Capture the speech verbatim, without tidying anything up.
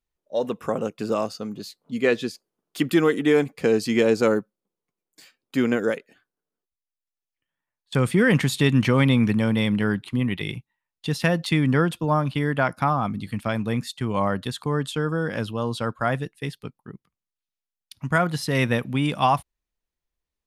all the product is awesome. Just you guys just keep doing what you're doing because you guys are doing it right. So if you're interested in joining the No Name Nerd community, just head to nerds belong here dot com and you can find links to our Discord server as well as our private Facebook group. I'm proud to say that we offer